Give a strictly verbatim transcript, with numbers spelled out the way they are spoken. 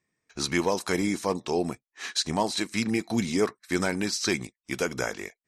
Сбивал в Корее фантомы, снимался в фильме «Курьер» в финальной сцене и так далее.